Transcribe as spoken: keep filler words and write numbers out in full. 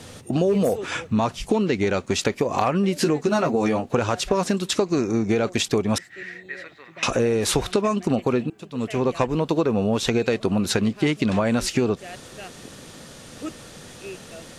もうも巻き込んで下落した今日安立ろくななごよん、これ はちパーセント 近く下落しております。えー、ソフトバンクもこれちょっと後ほど株のところでも申し上げたいと思うんですが、日経平均のマイナス強度